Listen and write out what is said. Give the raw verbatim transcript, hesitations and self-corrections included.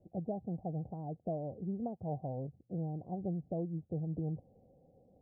addressing Cousin Clyde. So he's my co-host, and I've been so used to him being